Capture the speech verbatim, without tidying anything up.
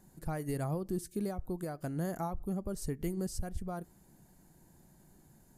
दिखाई दे रहा हो। तो इसके लिए आपको क्या करना है, आपको यहाँ पर सेटिंग में सर्च बार